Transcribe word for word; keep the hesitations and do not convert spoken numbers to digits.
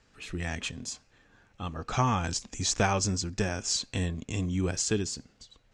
reactions um, or caused these thousands of deaths in, in U S citizens.